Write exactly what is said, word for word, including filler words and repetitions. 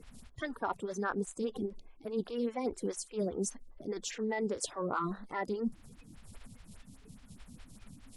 Pencroft was not mistaken, and he gave vent to his feelings in a tremendous hurrah, adding,